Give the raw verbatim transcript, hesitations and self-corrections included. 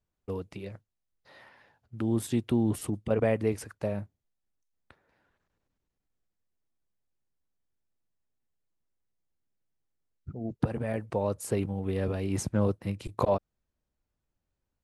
होती है। दूसरी तू सुपर बैट देख सकता है। सुपर बैट बहुत सही मूवी है भाई, इसमें होते हैं कि